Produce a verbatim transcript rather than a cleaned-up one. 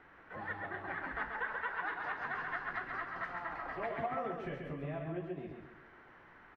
Joe Parlor chick from the Aborigines.